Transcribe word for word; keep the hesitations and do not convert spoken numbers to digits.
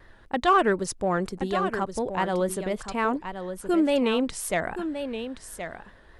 A daughter was born to the young couple at Elizabethtown, whom they named Sarah. Whom they named Sarah.